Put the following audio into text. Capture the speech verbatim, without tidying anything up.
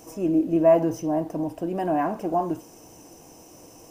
Sì, li, li vedo sicuramente molto di meno, e anche quando